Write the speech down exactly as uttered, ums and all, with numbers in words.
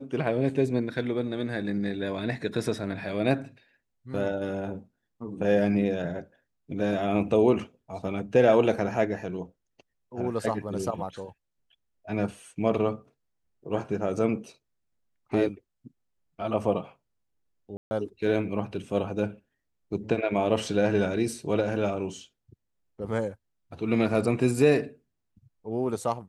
الحيوانات لازم نخلي بالنا منها، لأن لو هنحكي قصص عن الحيوانات ف... مم. فيعني آه، لا هنطول. فأنا أقول لك على حاجة حلوة، على قول يا حاجة. صاحبي، انا سامعك اهو. أنا في مرة رحت اتعزمت فين؟ حلو. على فرح. حلو. الكلام رحت الفرح ده، كنت مم. أنا ما أعرفش لا أهل العريس ولا أهل العروس. تمام. هتقول لي ما أنا اتعزمت إزاي؟ قول يا صاحبي.